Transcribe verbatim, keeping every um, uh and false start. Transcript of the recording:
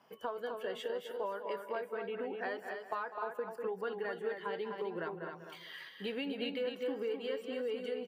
thousand freshers for F Y twenty-two as part of its global graduate hiring program, giving details to various new agencies